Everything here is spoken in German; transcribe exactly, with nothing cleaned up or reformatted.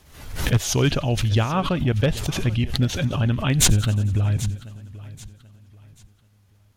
Es sollte auf Jahre ihr bestes Ergebnis in einem Einzelrennen bleiben.